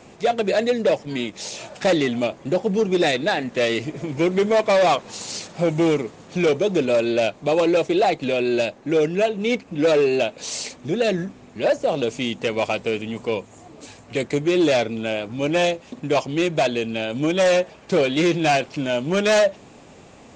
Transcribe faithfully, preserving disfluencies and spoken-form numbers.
jànq bi andil ndox mi xelil ma ndoxu buur bi lay naan tey buur bi moo ko wax buur loo bëgg lool la baba loo fi laaj lool la loo lal nit lool la lu la loo soxla fii te waxatuñu ko dëkk bi leer na mu ne ndox mi ball na mu ne tool yi naat na mu ne